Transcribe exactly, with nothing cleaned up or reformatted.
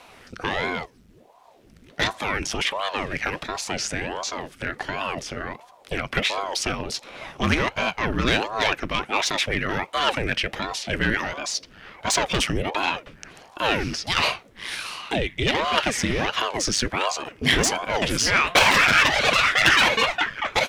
I, I find social media, they kind of post these things of their clients or, you know, pictures of themselves. One thing I, I really like about your social media, or anything that you post, you're very honest. That's all social media about. And, like, you know, I can see your comments are super awesome. It's just...